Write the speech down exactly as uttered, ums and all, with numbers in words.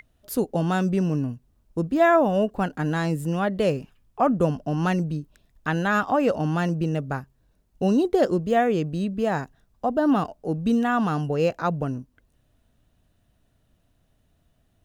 to ɔman bi mu no, obiara wɔ ho kwan anaa nzinua dɛ ɔdɔm ɔman bi anaa ɔyɛ ɔman bi ne ba. Onyi dɛ obiara yɛ biribi a ɔbɛma obi na amambɔyɛ abɔ no.